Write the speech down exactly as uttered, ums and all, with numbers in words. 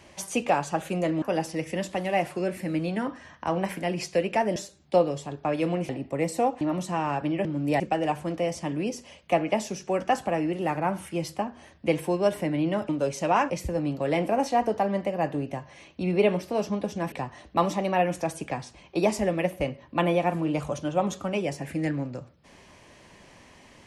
Las chicas al fin del mundo, con la selección española de fútbol femenino a una final histórica de los todos al pabellón municipal, y por eso animamos a venir al Mundial Municipal de la Fuente de San Luis, que abrirá sus puertas para vivir la gran fiesta del fútbol femenino en el mundo, y se va este domingo. La entrada será totalmente gratuita y viviremos todos juntos una fiesta. Vamos a animar a nuestras chicas, ellas se lo merecen, van a llegar muy lejos, nos vamos con ellas al fin del mundo.